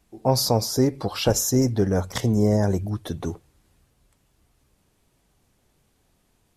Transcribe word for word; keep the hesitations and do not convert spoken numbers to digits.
Encensés pour chasser de leurs crinières les gouttes d'eau.